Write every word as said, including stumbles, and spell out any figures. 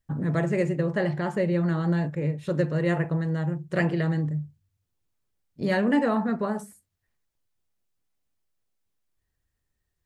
Me parece que si te gusta el ska sería una banda que yo te podría recomendar tranquilamente. ¿Y alguna que vos me puedas